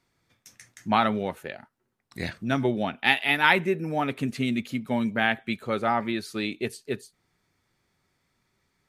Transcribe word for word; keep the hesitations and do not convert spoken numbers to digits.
Modern Warfare. Yeah. Number one. And, and I didn't want to continue to keep going back because obviously it's it's